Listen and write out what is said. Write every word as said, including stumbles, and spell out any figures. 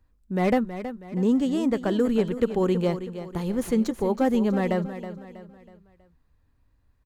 Madam, நீங்க ஏன் இந்த கல்லூரியை விட்டு போறீங்க? தயவு செஞ்சு போகாதீங்க மேடம்.